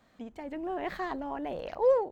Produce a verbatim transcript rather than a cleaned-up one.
ดีใจจังเลยค่ะรอแล้ว